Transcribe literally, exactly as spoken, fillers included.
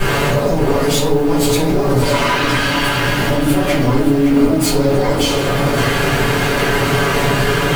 Otherwise, I always take it. Unfortunately, we don't so much.